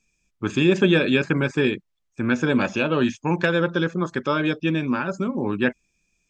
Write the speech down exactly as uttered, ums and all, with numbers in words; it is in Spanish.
Pues sí, eso ya, ya se me hace, se me hace demasiado. Y supongo que ha de haber teléfonos que todavía tienen más, ¿no? O ya